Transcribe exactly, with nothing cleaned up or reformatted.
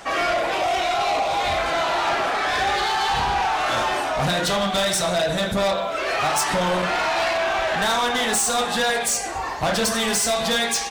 I heard drum and bass, I heard hip hop, that's cool. Now I need a subject, I just need a subject.